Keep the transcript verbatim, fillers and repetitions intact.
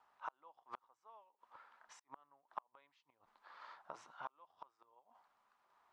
הלוך וחזור סימנו ארבעים שניות. אז הלוך חזור